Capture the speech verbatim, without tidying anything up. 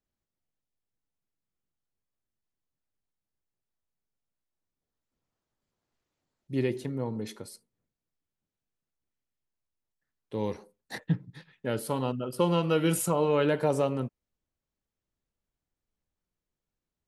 bir Ekim ve on beş Kasım. Doğru. Ya son anda son anda bir salvoyla kazandın.